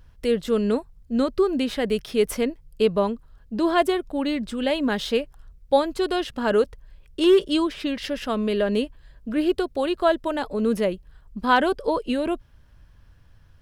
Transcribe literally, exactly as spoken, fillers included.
তের জন্য নতুন দিশা দেখিয়েছেন এবং দুহাজার কুড়ির জুলাই মাসে পঞ্চদশ ভারত ইইউ শীর্ষ সম্মেলনে গৃহীত পরিকল্পনা অনুযায়ী ভারত ও ইউরোপ